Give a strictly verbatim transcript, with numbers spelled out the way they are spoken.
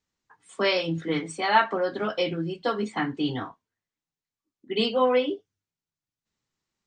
fue influenciada por otro erudito bizantino, Grigori